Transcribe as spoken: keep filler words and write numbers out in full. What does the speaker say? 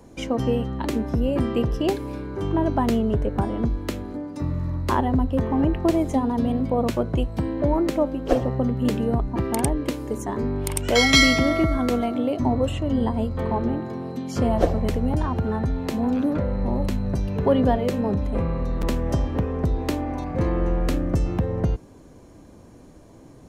শপে গিয়ে দেখে আপনারা বানিয়ে নিতে পারেন। আর আমাকে কমেন্ট করে জানাবেন পরবর্তী কোন টপিকের উপর ভিডিও আপনারা দেখতে চান, এবং ভিডিওটি ভালো লাগলে অবশ্যই লাইক কমেন্ট শেয়ার করে দেবেন আপনার বন্ধু ও পরিবারের মধ্যে।